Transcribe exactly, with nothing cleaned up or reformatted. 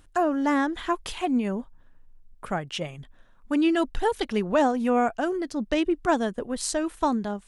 "Oh, Lamb, how can you?" cried Jane, "when you know perfectly well you're our own little baby brother that we're so fond of."